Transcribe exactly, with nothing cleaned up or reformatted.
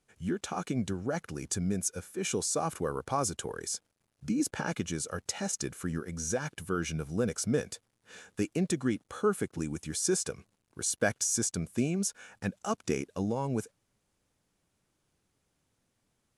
You're talking directly to Mint's official software repositories. These packages are tested for your exact version of Linux Mint. They integrate perfectly with your system, respect system themes, and update along with